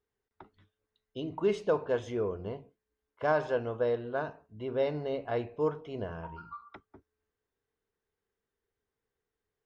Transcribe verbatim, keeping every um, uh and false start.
In questa occasione Casa Novella divenne ai Portinari.